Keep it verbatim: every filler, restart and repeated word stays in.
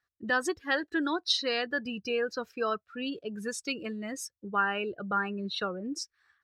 Does it help to not share the details of your pre existing illness while buying insurance?